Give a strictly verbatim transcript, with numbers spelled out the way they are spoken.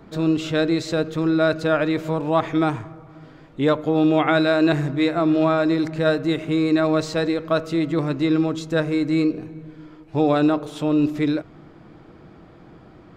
شرسة لا تعرف الرحمة يقوم على نهب أموال الكادحين وسرقة جهد المجتهدين هو نقص في الأمر